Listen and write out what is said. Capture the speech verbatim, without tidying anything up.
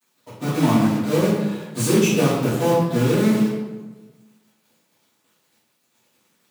Acum aminte, zeci de alte fapte